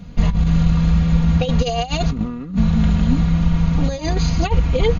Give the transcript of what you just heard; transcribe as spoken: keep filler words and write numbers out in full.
They did? Mm-hmm. Loose? What is